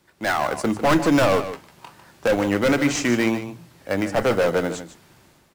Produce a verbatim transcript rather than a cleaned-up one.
Now, it's important to note that when you're going to be shooting any type of evidence,